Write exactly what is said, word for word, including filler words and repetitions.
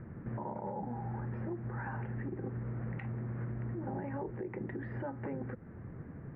Oh, I'm so proud of you. Well, I hope they can do something for